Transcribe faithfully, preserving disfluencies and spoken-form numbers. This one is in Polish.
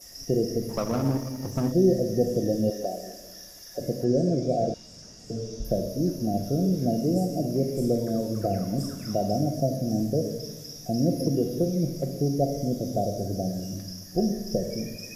który przedstawiamy, znajduje odzwierciedlenie w danych. Oczekujemy, że przepis maszyn znajdują odzwierciedlenie w danych, badaniach konsumentów, a nie w subiektywnych odczuciach niepopartych danych. Punkt trzeci.